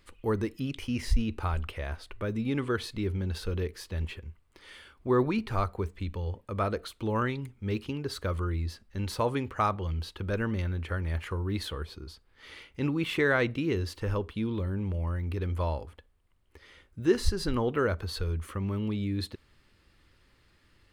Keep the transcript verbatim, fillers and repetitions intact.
or the E T C podcast by the University of Minnesota Extension, where we talk with people about exploring, making discoveries, and solving problems to better manage our natural resources, and we share ideas to help you learn more and get involved. This is an older episode from when we used